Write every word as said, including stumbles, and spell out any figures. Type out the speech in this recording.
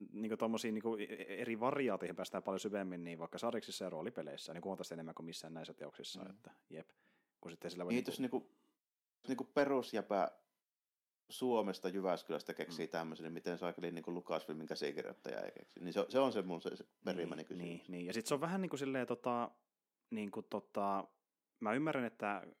niin tommosia niin eri variaateihin päästään paljon syvemmin, niin vaikka sarjiksissa ja roolipeleissä, niin huomattavasti enemmän kuin missään näissä teoksissa, mm. että jep. Kun sitten sillä voi niin, niin, kuin... niin kuin perusjäpä Suomesta Jyväskylästä keksii mm. tämmöisen, niin miten saakeli niin Lucasfilmin käsikirjoittaja ei keksi. Niin se, se on se mun se, se perimäni niin, kysymys. Niin, niin, ja sitten se on vähän niin kuin silleen, tota, niin kuin, tota, mä ymmärrän, että